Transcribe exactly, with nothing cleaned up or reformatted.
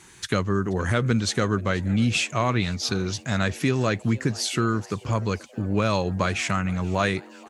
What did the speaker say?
discovered or have been discovered by niche audiences, and I feel like we could serve the public well by shining a light